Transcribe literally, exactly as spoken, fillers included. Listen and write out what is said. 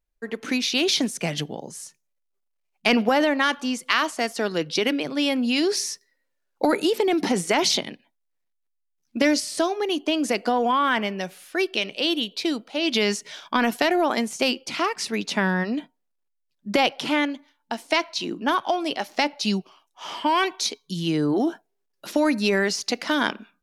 depreciation schedules and whether or not these assets are legitimately in use or even in possession. There's so many things that go on in the freaking eighty-two pages on a federal and state tax return that can affect you, not only affect you, haunt you for years to come.